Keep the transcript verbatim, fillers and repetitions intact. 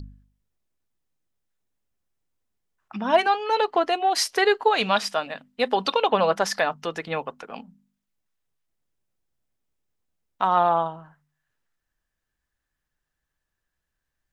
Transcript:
周りの女の子でもしてる子はいましたね。やっぱ男の子の方が確かに圧倒的に多かったかも。ああ。